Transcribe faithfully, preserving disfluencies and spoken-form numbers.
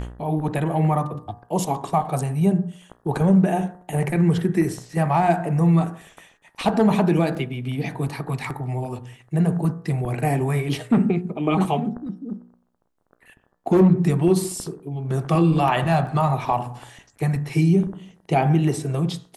او تقريبا اول مره اصعق صعقه زي دي. وكمان بقى انا كان مشكلتي الاساسيه معاه ان هم حتى هم لحد دلوقتي بي- بيحكوا يضحكوا يضحكوا في الموضوع ده، ان انا كنت موريها الويل الله يرحمه. كنت بص بطلع عينها بمعنى الحرف. كانت هي تعمل لي السندوتش